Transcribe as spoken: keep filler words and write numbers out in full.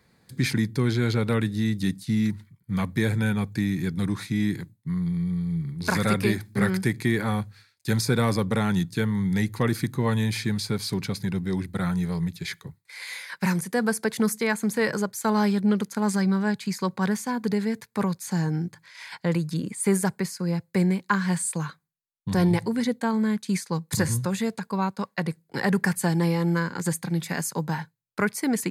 Spíš líto, že řada lidí, dětí naběhne na ty jednoduché mm, zrady, praktiky mm. a těm se dá zabránit. Těm nejkvalifikovanějším se v současné době už brání velmi těžko. V rámci té bezpečnosti já jsem si zapsala jedno docela zajímavé číslo. padesát devět procent lidí si zapisuje piny a hesla. To je neuvěřitelné číslo, přestože je takováto edu- edukace nejen ze strany ČSOB. Proč si myslíte,